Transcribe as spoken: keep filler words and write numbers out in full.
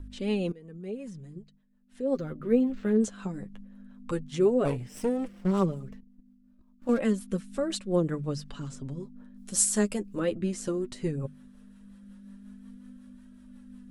Shame and amazement filled our green friend's heart, but joy soon followed. For as the first wonder was possible, the second might be so too.